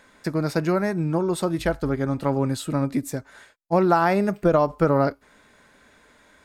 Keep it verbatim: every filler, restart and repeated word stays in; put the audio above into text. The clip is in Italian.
seconda stagione, non lo so di certo perché non trovo nessuna notizia online, però per ora